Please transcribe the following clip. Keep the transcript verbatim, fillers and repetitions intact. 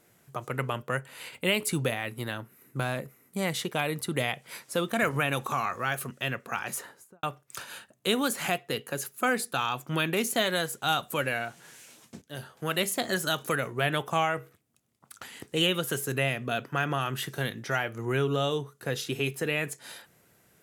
bumper to bumper. It ain't too bad, you know, but yeah, she got into that. So we got a rental car, right, from Enterprise. So it was hectic because first off, when they set us up for the uh, when they set us up for the rental car, they gave us a sedan, but my mom, she couldn't drive real low because she hates sedans.